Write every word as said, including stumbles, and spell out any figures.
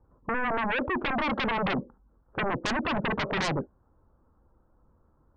நீ என்னை ஏற்றிக் கொண்டிருக்க வேண்டும், என்னை தனிப்படுத்திருக்க கூடாது.